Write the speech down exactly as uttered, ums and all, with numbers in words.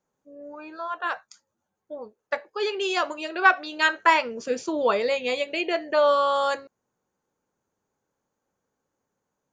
อุ๊ย เลิศอะ โอ้โฮ แต่ก็ยังดีอะ มึงยังได้แบบมีงานแต่งสวย ๆ อะไรอย่างเงี้ย ยังได้เดิน ๆ